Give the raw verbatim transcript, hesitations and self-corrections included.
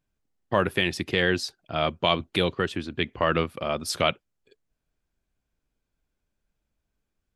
part of Fantasy Cares. Uh, Bob Gilchrist, who's a big part of uh, the Scott